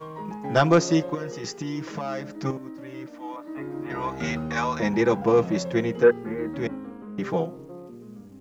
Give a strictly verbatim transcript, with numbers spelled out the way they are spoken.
Number sequence is T five two three four six zero eight L and date of birth is twenty-third May twenty twenty-four.